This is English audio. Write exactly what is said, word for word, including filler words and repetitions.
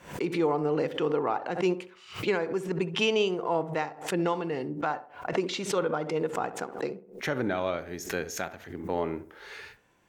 if you're on the left or the right. I think, you know, it was the beginning of that phenomenon, but I think she sort of identified something. Trevor Noah, who's the South African-born